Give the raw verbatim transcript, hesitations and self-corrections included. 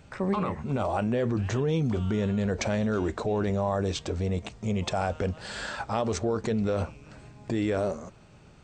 career? Oh, no, no, I never dreamed of being an entertainer, a recording artist of any any type. And I was working the the uh,